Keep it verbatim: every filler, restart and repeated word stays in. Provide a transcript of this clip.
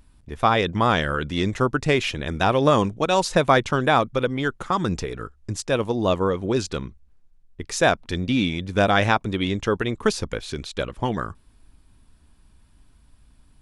If I admire the interpretation and that alone, what else have I turned out but a mere commentator instead of a lover of wisdom? Except, indeed, that I happen to be interpreting Chrysippus instead of Homer.